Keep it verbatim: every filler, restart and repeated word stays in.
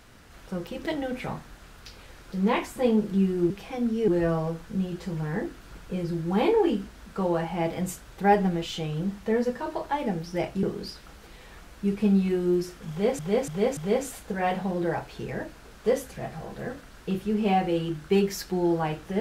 So keep it neutral. The next thing you can you will need to learn is when we go ahead and thread the machine, there's a couple items that you use. You can use this, this, this, this thread holder up here, this thread holder. If you have a big spool like this,